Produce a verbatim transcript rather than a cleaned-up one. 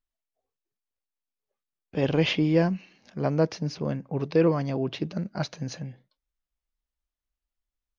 Perrexila landatzen zuen urtero baino gutxitan hazten zen.